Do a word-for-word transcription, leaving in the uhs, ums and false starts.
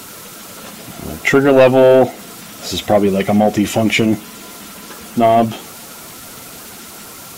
Uh, trigger level, this is probably like a multi-function knob.